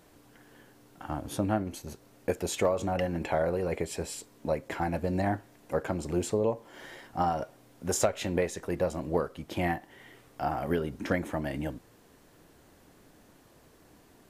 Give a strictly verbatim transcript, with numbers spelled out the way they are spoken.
Uh, sometimes if the straw is not in entirely, like it's just like kind of in there or comes loose a little, uh, the suction basically doesn't work. You can't uh, really drink from it, and you'll